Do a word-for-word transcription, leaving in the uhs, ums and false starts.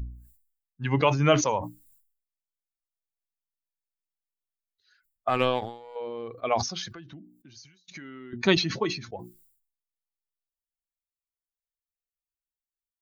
Niveau cardinal, ça va. Alors, euh, alors ça, je sais pas du tout. Je sais juste que quand il fait froid, il fait froid.